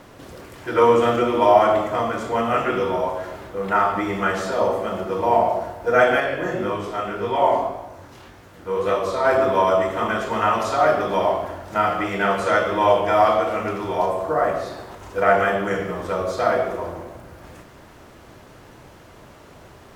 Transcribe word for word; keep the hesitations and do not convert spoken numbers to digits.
To those under the law I become as one under the law, though not being myself under the law, that I might win those under the law. To those outside the law I become as one outside the law, not being outside the law of God, but under the law of Christ, that I might win those outside the law.